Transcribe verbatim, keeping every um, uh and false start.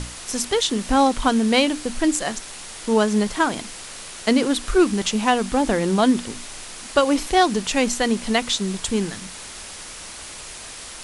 Suspicion fell upon the maid of the princess, who was an Italian, and it was proved that she had a brother in London, but we failed to trace any connection between them.